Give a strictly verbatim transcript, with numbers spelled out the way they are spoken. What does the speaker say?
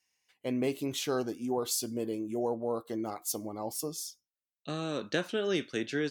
and making sure that you are submitting your work and not someone else's? Uh, definitely plagiarism